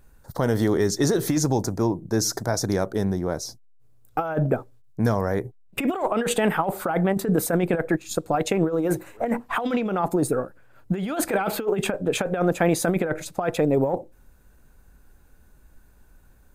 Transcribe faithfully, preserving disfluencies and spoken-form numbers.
point of view is, is it feasible to build this capacity up in the U S? Uh, no. No, right? People don't understand how fragmented the semiconductor supply chain really is and how many monopolies there are. The U S could absolutely ch- shut down the Chinese semiconductor supply chain. They won't.